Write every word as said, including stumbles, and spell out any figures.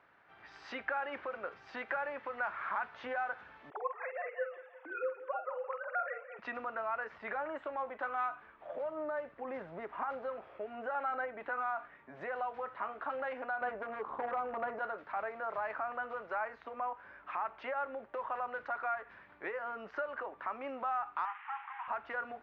सिखारिफोरनो सिखारिफोरनो हाथियार मिथिनो मोनदों आरो सिगांनि समाव बिथाङा खननै पुलिस बिफानजों हमजानानै बिथाङा जेलावबो थांखांनाय होननानै जोङो खौरां मोननाय जादों। थारैनो रायखांनांगोन जाय समाव हाथियार मुक्त खालामनो थाखाय बे ओनसोलखौ थामहिनबा आसामखौ हाथियार मुक्त